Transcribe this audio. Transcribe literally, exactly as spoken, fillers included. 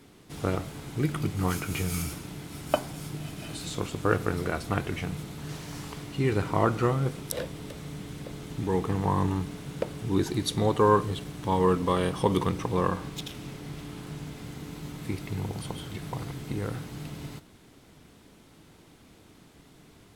the liquid nitrogen. As a source of reference gas, nitrogen. Here the hard drive, broken one, with its motor, is powered by a hobby controller. fifteen volts also defined here.